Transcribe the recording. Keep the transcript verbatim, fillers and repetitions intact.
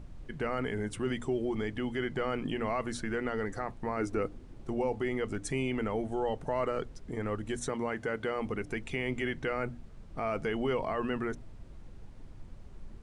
it done, and it's really cool when they do get it done. You know, obviously they're not going to compromise the, the well-being of the team and the overall product, you know, to get something like that done. But if they can get it done, uh, they will. I remember the